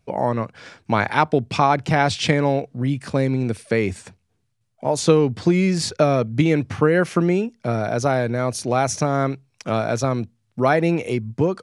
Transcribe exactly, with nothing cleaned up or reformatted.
on my Apple Podcast channel, Reclaiming the Faith. Also, please uh, be in prayer for me. Uh, as I announced last time, uh, as I'm writing a book